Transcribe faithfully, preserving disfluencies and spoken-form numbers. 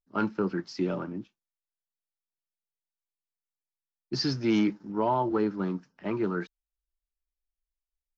unfiltered C L image. This is the raw wavelength angular